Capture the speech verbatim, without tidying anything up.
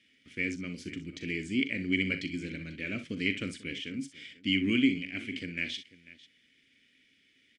Affairs Mangosuthu Buthelezi and Winnie Madikizela Mandela for their transgressions, the ruling African National